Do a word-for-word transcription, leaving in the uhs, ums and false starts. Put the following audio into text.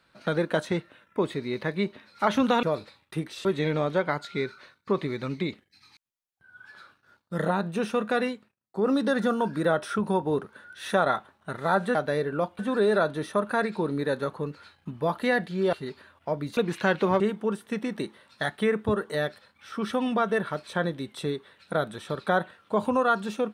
আপনাদের কাছে পৌঁছে দিয়ে থাকি। আসুন তাহলে চল ঠিক জেনে নেওয়া যাক আজকের প্রতিবেদনটি। রাজ্য সরকারি কর্মীদের জন্য বিরাট সুখবর। সারা রাজ্য আদায়ের লক্ষ্য জুড়ে রাজ্য সরকারি কর্মীরা যখন বকেয়া দিয়ে আসে অবিচল বিস্তারিতভাবে এই পরিস্থিতিতে একের পর এক সুসংবাদের হাতছানি দিচ্ছে রাজ্য সরকার। কখনো রাজ্য সরকার